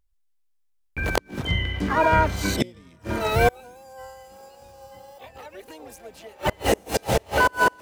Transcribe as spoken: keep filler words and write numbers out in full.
How about shitty? Everything was legit.